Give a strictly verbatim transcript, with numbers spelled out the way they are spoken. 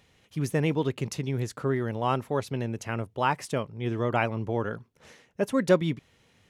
He was then able to continue his career in law enforcement in the town of Blackstone near the Rhode Island border. That's where W B